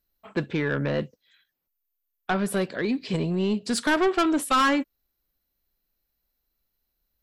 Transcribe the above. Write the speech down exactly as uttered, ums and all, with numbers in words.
the pyramid. I was like, are you kidding me? Just grab them from the side.